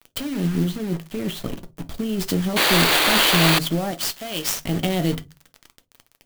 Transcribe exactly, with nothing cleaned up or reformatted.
Terry resumed fiercely, a pleased and hopeful expression on his wife's face, and added,